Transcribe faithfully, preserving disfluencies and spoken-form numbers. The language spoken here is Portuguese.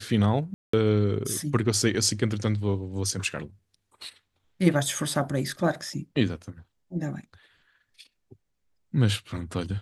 final, uh, porque eu sei, eu sei que entretanto vou, vou sempre buscar-lo. E vais-te esforçar para isso, claro que sim. Exatamente. Ainda bem. Mas pronto, olha.